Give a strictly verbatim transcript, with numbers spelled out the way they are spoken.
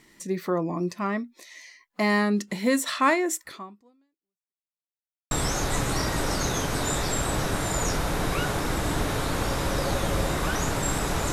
for a long time. And his highest compliment.